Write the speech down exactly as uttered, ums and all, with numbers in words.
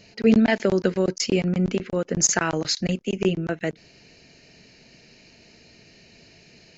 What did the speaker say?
Dwi'n meddwl dy fod ti yn mynd i fod yn sâl os wnei di ddim yfed